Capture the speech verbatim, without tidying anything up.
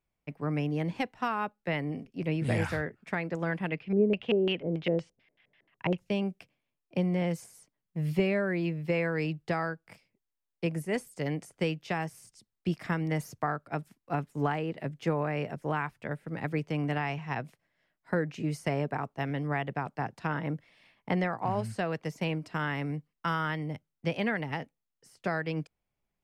like Romanian hip hop, and you know, you guys yeah. are trying to learn how to communicate, and just, I think in this very, very dark existence, they just become this spark of, of light, of joy, of laughter from everything that I have heard you say about them and read about that time. And they're mm-hmm. also at the same time on the internet starting